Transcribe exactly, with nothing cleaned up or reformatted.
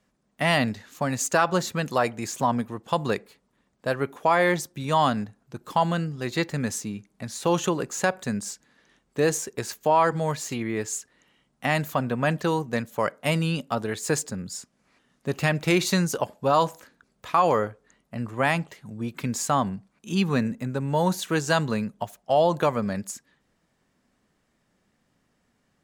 And for an establishment like the Islamic Republic that requires beyond the common legitimacy and social acceptance, this is far more serious and fundamental than for any other systems. The temptations of wealth, power, and rank weaken some, even in the most resembling of all governments,